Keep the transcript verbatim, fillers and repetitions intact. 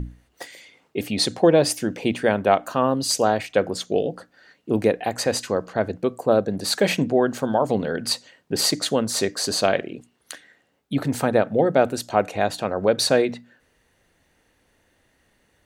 If you support us through patreon.com slash Douglas Wolk, you'll get access to our private book club and discussion board for Marvel nerds, the six one six Society. You can find out more about this podcast on our website,